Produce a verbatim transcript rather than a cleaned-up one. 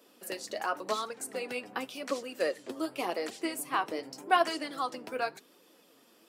Message to Applebaum exclaiming, "I can't believe it. Look at it. This happened." Rather than halting production